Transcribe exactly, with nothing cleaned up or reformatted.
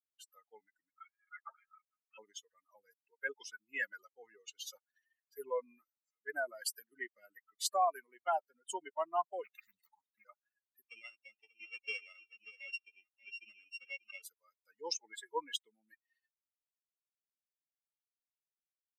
tuhatyhdeksänsataakolmekymmentä talvisodan alettua Pelkosen niemellä pohjoisessa. Silloin venäläisten ylipäällikkö Stalin oli päättänyt, että Suomi pannaan poikki. Ja sitten lähdetään kohti etelään ja taistelu oli siinä mielessä ratkaiseva, että jos olisi onnistunut, niin